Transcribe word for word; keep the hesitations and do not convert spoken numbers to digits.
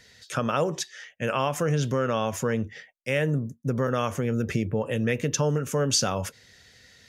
come out and offer his burnt offering and the burnt offering of the people and make atonement for himself.